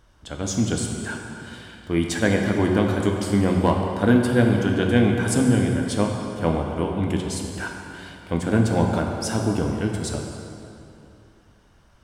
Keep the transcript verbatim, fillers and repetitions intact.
자가 숨졌습니다. 또 이 차량에 타고 있던 가족 두 명과 다른 차량 운전자 등 다섯 명이 다쳐 병원으로 옮겨졌습니다. 경찰은 정확한 사고 경위를 조사합니다.